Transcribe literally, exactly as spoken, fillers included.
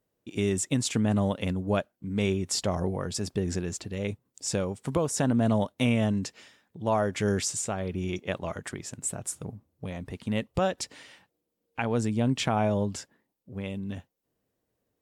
is instrumental in what made Star Wars as big as it is today. So for both sentimental and larger society at large reasons, that's the way I'm picking it. But I was a young child when